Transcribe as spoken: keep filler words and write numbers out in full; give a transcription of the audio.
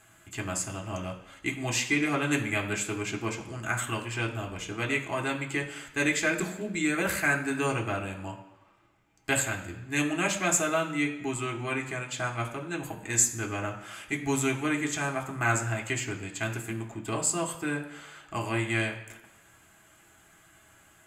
که مثلا حالا یک مشکلی حالا نمیگم داشته باشه باشه اون اخلاقی شاید نباشه، ولی یک آدمی که در یک شرایط خوبیه ولی خنده داره برای ما بخندیم. نمونهش مثلا یک بزرگواری که چند وقتا نمیخوام اسم ببرم، یک بزرگواری که چند وقت مضحکه شده، چند تا فیلم کوتاه ساخته، آقای